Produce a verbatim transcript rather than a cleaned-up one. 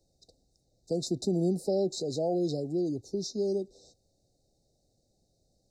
Thanks for tuning in, folks. As always, I really appreciate it.